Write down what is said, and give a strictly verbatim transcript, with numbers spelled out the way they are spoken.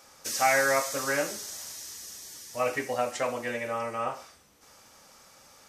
Tire up the rim. A lot of people have trouble getting it on and off.